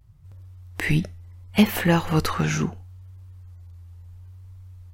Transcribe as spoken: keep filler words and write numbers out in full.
puis effleure votre joue.